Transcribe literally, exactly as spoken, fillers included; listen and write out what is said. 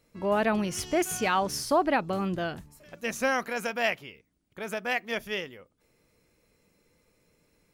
Agora um especial sobre a banda. Atenção, Krezebeck! Krezebeck, meu filho!